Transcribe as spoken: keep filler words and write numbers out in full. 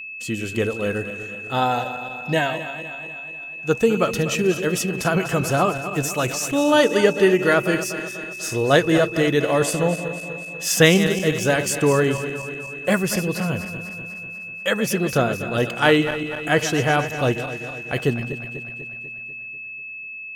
So you just get it later. Uh, now, the thing about Tenchu is every single time it comes out, it's like slightly updated graphics, slightly updated arsenal, same exact story every single time. Every single time. Like, I actually have, like, I can